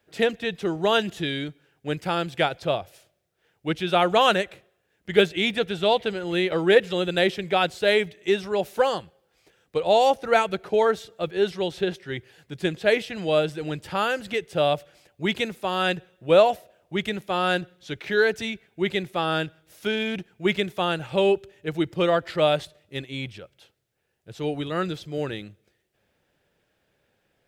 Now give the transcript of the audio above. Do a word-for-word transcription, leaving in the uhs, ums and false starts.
tempted to run to when times got tough, which is ironic because Egypt is ultimately, originally, the nation God saved Israel from. But all throughout the course of Israel's history, the temptation was that when times get tough, we can find wealth, we can find security, we can find food, we can find hope if we put our trust in Egypt. And so what we learned this morning